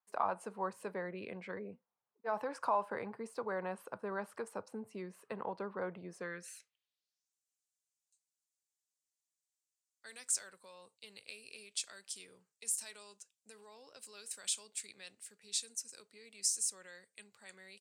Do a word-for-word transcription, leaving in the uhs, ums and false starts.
odds of worse severity injury. The authors call for increased awareness of the risk of substance use in older road users. Our next article, in A H R Q, is titled, The Role of Low Threshold Treatment for Patients with Opioid Use Disorder in Primary